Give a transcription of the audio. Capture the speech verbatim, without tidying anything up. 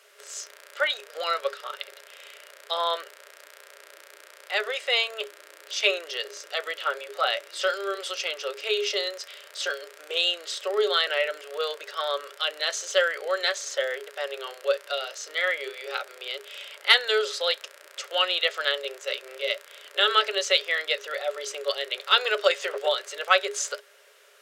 It's pretty one of a kind. Um, everything changes every time you play. Certain rooms will change locations, certain main storyline items will become unnecessary or necessary, depending on what uh, scenario you happen to be in, and there's like twenty different endings that you can get. Now, I'm not going to sit here and get through every single ending. I'm going to play through once, and if I get stuck...